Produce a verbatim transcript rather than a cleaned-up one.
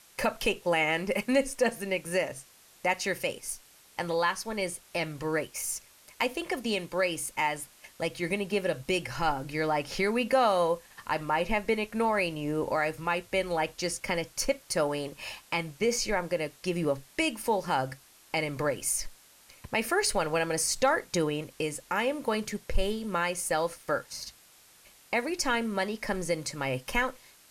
Cupcake Land, and this doesn't exist. That's your face. And the last one is embrace. I think of the embrace as like you're going to give it a big hug. You're like, here we go. I might have been ignoring you, or I might been like just kind of tiptoeing. And this year I'm going to give you a big full hug and embrace. My first one, what I'm going to start doing is I am going to pay myself first. Every time money comes into my account,